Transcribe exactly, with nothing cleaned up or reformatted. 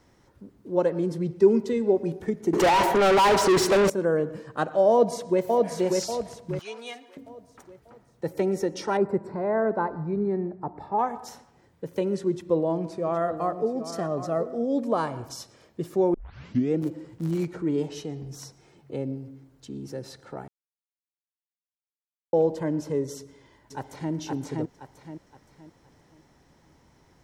what it means we don't do, what we put to death in our lives, those things that are at odds with this union, the things that try to tear that union apart, the things which belong to our, our old selves, our old lives, before we become new creations in Jesus Christ. Paul turns his attention to the